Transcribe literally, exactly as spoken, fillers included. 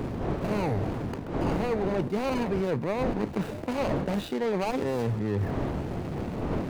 Damn. I heard we went down over here, bro. What the fuck? That shit ain't right. Yeah, yeah.